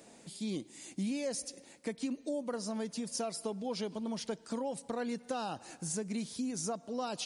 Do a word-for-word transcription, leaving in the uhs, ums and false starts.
Есть каким образом войти в Царство Божие, потому что кровь пролита за грехи, за плач.